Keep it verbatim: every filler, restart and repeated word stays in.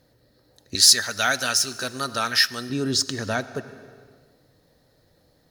اس سے ہدایت حاصل کرنا دانشمندی اور اس کی ہدایت پر